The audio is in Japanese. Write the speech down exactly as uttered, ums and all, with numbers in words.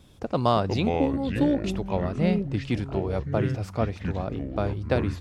ただまあ、人口の増期とかはね、できるとやっぱり助かる人がいっぱいいたり